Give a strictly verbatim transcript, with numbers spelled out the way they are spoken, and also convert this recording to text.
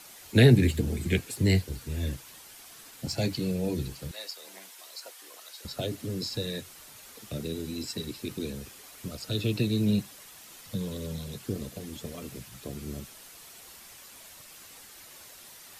悩んでる人もいるんですね。そうですね。最近多いですよね。その、まあ、さっきの話の細菌性とかアレルギー性皮膚炎、まあ、最終的にその皮膚のコンディションが悪くなると